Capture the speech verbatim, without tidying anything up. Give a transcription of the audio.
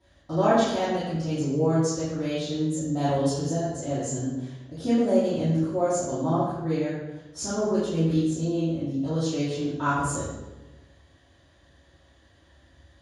A large cabinet contains awards, decorations, and medals presented to Edison, accumulating in the course of a long career, some of which may be seen in the illustration opposite.